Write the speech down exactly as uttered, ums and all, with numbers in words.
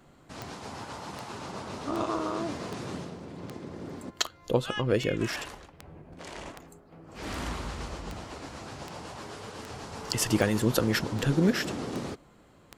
Doch, es hat noch welche erwischt. Ist da die Garnisonsarmee schon untergemischt?